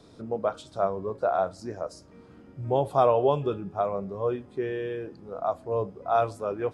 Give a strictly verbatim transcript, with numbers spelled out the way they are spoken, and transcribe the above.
ما بخش تعهدات ارزی هست. ما فراوان داریم پرونده هایی که افراد ارز دریافت